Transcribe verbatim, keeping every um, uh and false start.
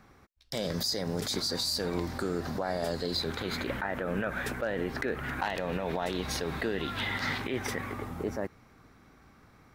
Ham sandwiches are so good. Why are they so tasty? I don't know, but it's good. I don't know why it's so goody. It's it's like